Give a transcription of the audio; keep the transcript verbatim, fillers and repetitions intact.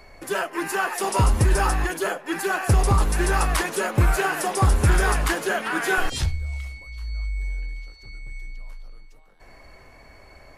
Gece bıçak sabah silah, gece bıçak sabah silah, gece bıçak sabah silah, gece bıçak.